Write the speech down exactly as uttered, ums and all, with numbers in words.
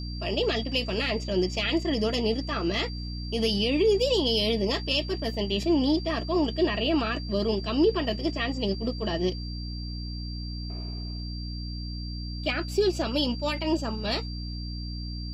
பண்ணி மல்டிப்ளை பண்ண ஆன்சர் வந்துச்சு. ஆன்சர் இதோட நிறுத்தாம இதை எழுதி நீங்க எழுதுங்க. பேப்பர் பிரசன்டேஷன் நீட்டா இருக்கும், உங்களுக்கு நிறைய மார்க் வரும். கம்மி பண்றதுக்கு சான்ஸ் நீங்க கொடுக்க கூடாது. கேப்சூல் சம்ம இம்பார்ட்டன்ட் சம்ம